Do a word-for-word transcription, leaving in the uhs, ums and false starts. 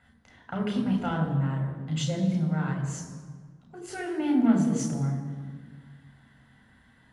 I would keep my thought on the matter, and should anything arise, what sort of man was this Thorn?